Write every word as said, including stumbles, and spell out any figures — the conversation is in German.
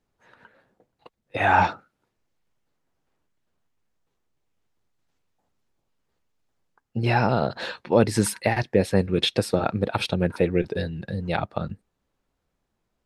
Ja, ja. Boah, dieses Erdbeer-Sandwich, das war mit Abstand mein Favorite in, in Japan.